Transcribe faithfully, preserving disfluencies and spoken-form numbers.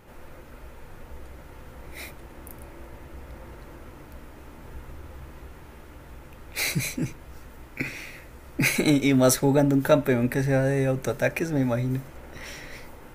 Y más jugando un campeón que sea de autoataques, me imagino.